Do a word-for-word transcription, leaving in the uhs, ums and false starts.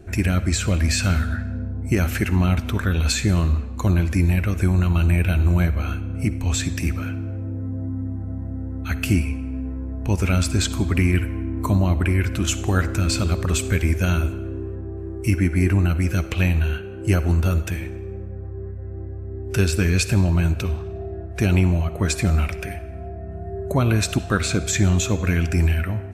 te irá a visualizar y afirmar tu relación con el dinero de una manera nueva y positiva. Aquí podrás descubrir cómo abrir tus puertas a la prosperidad y vivir una vida plena y abundante. Desde este momento, te animo a cuestionarte: ¿cuál es tu percepción sobre el dinero?